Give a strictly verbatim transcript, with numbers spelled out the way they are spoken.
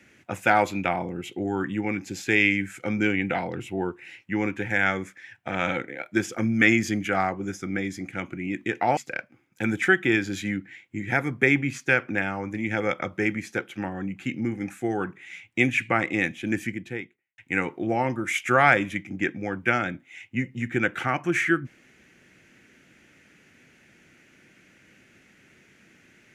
a thousand dollars, or you wanted to save a million dollars, or you wanted to have uh, this amazing job with this amazing company. It, it all step. And the trick is, is you you have a baby step now, and then you have a, a baby step tomorrow, and you keep moving forward inch by inch. And if you could take, you know, longer strides, you can get more done. You you can accomplish your